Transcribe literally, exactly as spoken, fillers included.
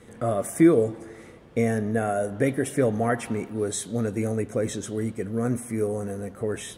uh, fuel. And uh, Bakersfield March Meet was one of the only places where you could run fuel. And then, of course,